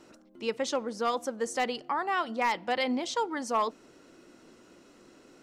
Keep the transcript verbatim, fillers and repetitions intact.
The official results of the study aren't out yet, but initial results